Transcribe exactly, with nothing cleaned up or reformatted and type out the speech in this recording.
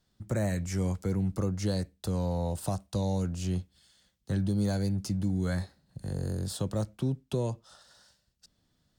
pregio per un progetto fatto oggi nel duemilaventidue, eh, soprattutto